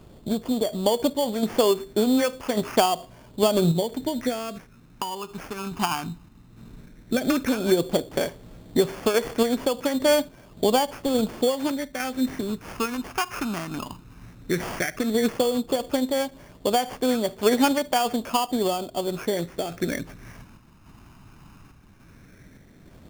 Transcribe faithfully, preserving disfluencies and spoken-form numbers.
You can get multiple resos in your print shop running multiple jobs all at the same time. Let me paint you a picture. Your first reso printer, well, that's doing four hundred thousand sheets for an instruction manual. Your second reso inkjet printer, well, that's doing a three hundred thousand copy run of insurance documents.